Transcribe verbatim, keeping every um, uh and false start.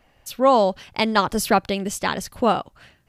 role and not disrupting the status quo.